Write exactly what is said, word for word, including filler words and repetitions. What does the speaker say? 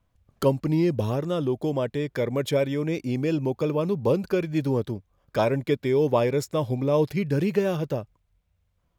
કંપનીએ બહારના લોકો માટે કર્મચારીઓને ઈમેલ મોકલવાનું બંધ કરી દીધું હતું કારણ કે તેઓ વાયરસના હુમલાઓથી ડરી ગયા હતા.